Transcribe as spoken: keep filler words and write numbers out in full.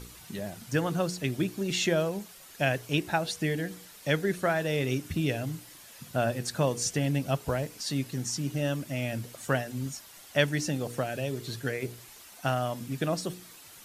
Yeah. Dylan hosts a weekly show at Ape House Theater every Friday at eight p.m. Uh, it's called Standing Upright, so you can see him and friends every single Friday, which is great. Um, you can also